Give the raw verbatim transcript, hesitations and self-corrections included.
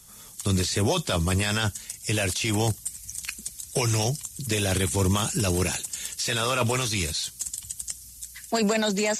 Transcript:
donde se vota mañana el archivo o no de la reforma laboral. Senadora, buenos días. Muy buenos días.